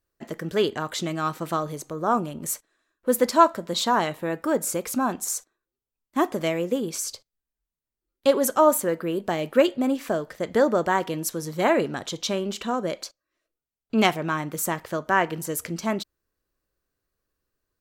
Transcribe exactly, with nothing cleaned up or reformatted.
The complete auctioning off of all his belongings was the talk of the Shire for a good six months, at the very least. It was also agreed by a great many folk that Bilbo Baggins was very much a changed hobbit. Never mind the Sackville Bagginses' contention